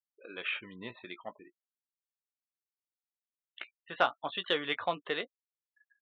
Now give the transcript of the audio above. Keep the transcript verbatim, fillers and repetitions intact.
la cheminée, c'est l'écran télé. C'est ça. Ensuite, il y a eu l'écran de télé.